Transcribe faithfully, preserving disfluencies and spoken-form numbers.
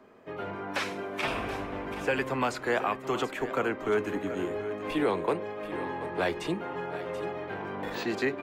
셀리턴 마스크의 압도적 효과를 보여드리기 위해 필요한 건 라이팅, 씨지,